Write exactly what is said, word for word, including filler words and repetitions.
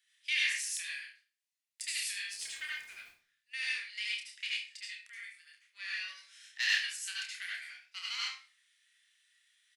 Yes, sir. Titters to crack them. No late patent improvement. Well, and a nutcracker. Uh-huh.